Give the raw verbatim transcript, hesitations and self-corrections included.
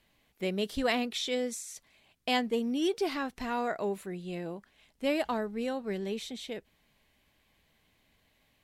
They make you anxious, and they need to have power over you. They are real relationship.